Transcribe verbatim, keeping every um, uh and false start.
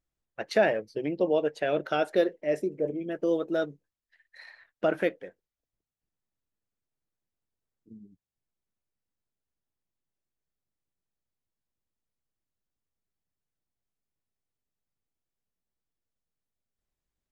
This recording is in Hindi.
अच्छा है, स्विमिंग तो बहुत अच्छा है, और खासकर ऐसी गर्मी में तो मतलब परफेक्ट है। हम्म।